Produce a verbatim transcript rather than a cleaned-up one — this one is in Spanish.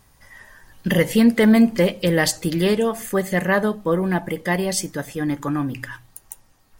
Recientemente el astillero fue cerrado por una precaria situación económica.